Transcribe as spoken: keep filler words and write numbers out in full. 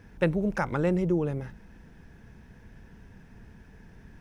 เป็นผู้กำกับมาเล่นให้ดูเลยมา